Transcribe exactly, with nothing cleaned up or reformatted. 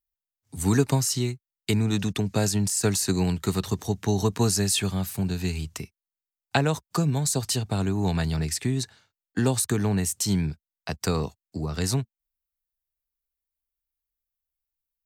Vous le pensiez, et nous ne doutons pas une seule seconde que votre propos reposait sur un fond de vérité. Alors comment sortir par le haut en maniant l'excuse lorsque l'on estime, à tort ou à raison,